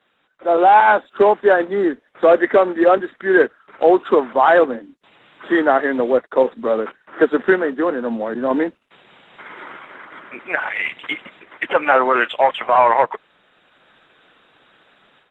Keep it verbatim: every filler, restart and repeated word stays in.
the last trophy I need, so I become the undisputed ultra-violent team out here in the West Coast, brother. Because Supreme ain't doing it no more, you know what I mean? Nah, it, it, it doesn't matter whether it's ultra-violent or hardcore.